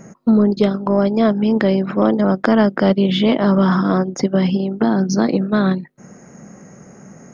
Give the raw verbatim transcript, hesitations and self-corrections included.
umuryango wa Nyampinga Yvonne wagaragarije abahanzi bahimbaza Imana